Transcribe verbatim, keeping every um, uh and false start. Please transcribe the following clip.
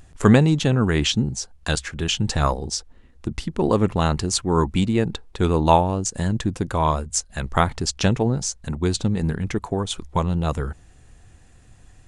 For many generations, as tradition tells, the people of Atlantis were obedient to the laws and to the gods, and practiced gentleness and wisdom in their intercourse with one another.